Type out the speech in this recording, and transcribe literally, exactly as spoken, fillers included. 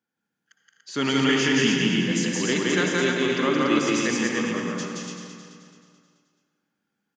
Sono imprescindibili la sicurezza e il controllo dei sistemi informatici.